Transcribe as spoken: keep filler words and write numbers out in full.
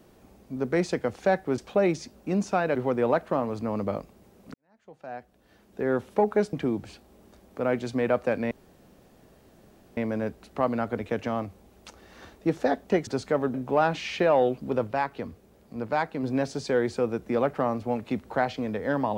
The basic effect was placed inside before the electron was known about. In actual fact, they're focused tubes, but I just made up that name, and it's probably not going to catch on. The effect takes discovered a glass shell with a vacuum, and the vacuum is necessary so that the electrons won't keep crashing into air molecules.